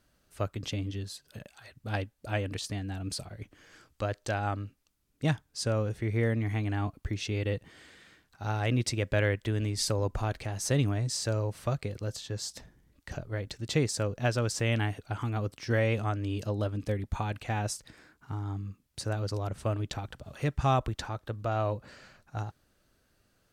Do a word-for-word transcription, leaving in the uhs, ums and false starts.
fucking changes. I, I, I understand that. I'm sorry. But, um, yeah, so if you're here and you're hanging out, appreciate it. Uh, I need to get better at doing these solo podcasts anyways, so fuck it. Let's just cut right to the chase. So as I was saying, I, I hung out with Dre on the eleven thirty podcast. Um, so that was a lot of fun. We talked about hip hop. We talked about uh,